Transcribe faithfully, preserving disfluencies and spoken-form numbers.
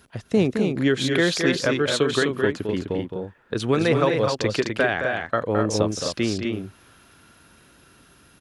I think, I think we are scarcely, scarcely ever so grateful, grateful to people, people as when they help, when they help us to get, to get back, back our own self-esteem.